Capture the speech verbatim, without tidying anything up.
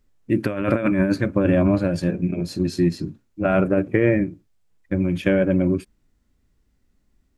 Y todas las reuniones que podríamos hacer, no, sí, sí, sí. La verdad que, que muy chévere, me gusta.